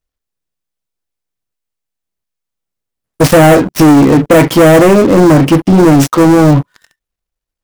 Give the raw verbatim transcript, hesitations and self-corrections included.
O sea, sí, el traquear el, el marketing es como